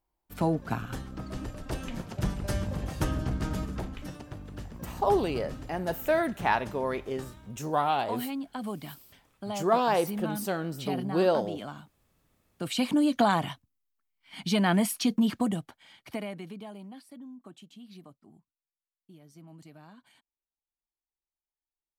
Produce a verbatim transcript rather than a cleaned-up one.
fouká. Foliate, and the third category is drive. Oheň a voda. Léto drive a zima, concerns the will. A bílá. To všechno je Klára. Žena nesčetných podob, které by vydali na sedm kočičích životů. Je zimomřivá